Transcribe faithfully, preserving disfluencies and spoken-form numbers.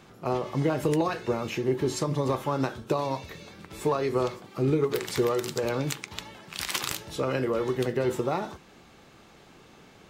Uh, I'm going for light brown sugar because sometimes I find that dark flavour a little bit too overbearing. So anyway, we're going to go for that.